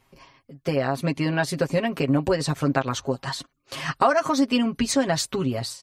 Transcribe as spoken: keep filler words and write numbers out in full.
te has metido en una situación en que no puedes afrontar las cuotas. Ahora José tiene un piso en Asturias